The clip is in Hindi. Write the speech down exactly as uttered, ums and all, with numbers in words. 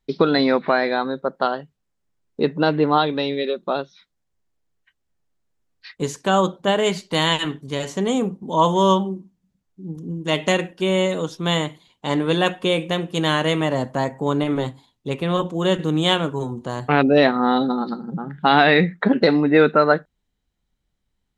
बिल्कुल नहीं हो पाएगा, हमें पता है। इतना दिमाग नहीं मेरे पास। इसका उत्तर है स्टैम्प, जैसे नहीं, और वो लेटर के उसमें एनवेलप के एकदम किनारे में रहता है, कोने में, लेकिन वो पूरे दुनिया में घूमता है। अरे हाँ हाँ हाँ हाँ, हाँ, खटे मुझे बता था।